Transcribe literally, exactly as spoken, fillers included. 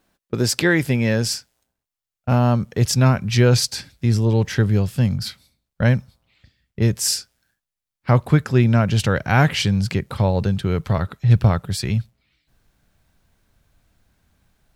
But the scary thing is, um, it's not just these little trivial things, right? It's how quickly not just our actions get called into hypocrisy,